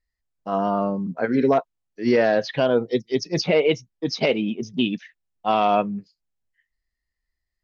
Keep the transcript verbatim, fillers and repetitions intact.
Um, I read a lot. Yeah, it's kind of it, it's it's he- it's it's heady, it's deep. Um,